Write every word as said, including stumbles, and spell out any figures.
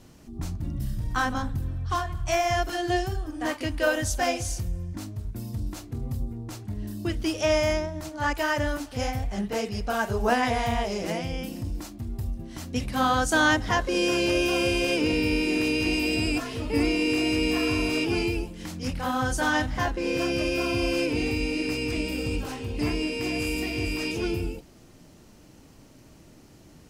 I'm a hot air balloon that could go to space with the air like I don't care. And baby, by the way, because I'm happy, because I'm happy.